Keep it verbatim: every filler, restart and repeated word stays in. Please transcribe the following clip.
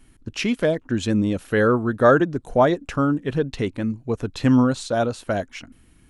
The chief actors in the affair regarded the quiet turn it had taken with a timorous satisfaction.